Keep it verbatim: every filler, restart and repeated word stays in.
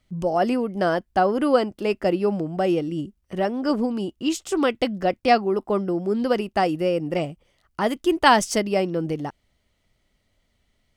ಬಾಲಿವುಡ್‌ನ ತವರು ಅಂತ್ಲೇ ಕರೆಯೋ ಮುಂಬೈಯಲ್ಲಿ ರಂಗಭೂಮಿ ಇಷ್ಟ್ರ್ ಮಟ್ಟಿಗ್ ಗಟ್ಯಾಗ್ ಉಳ್ಕೊಂಡು ಮುಂದುವರೀತಾ ಇದೆ ಅಂದ್ರೆ ಅದ್ಕಿಂತ ಆಶ್ಚರ್ಯ ಇನ್ನೊಂದಿಲ್ಲ.